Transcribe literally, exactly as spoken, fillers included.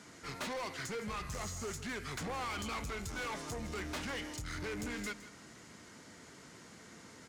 Fuck, and I got to get mine. I've been down from the gate, and in the